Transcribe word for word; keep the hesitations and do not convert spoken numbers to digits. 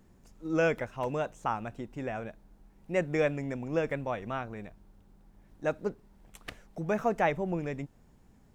เลิกกับเขาเมื่อสามอาทิตย์ที่แล้วเนี่ยเนี่ยเดือนหนึ่งเนี่ยมึงเลิกกันบ่อยมากเลยเนี่ยแล้วกูไม่เข้าใจพวกมึงเลยจริง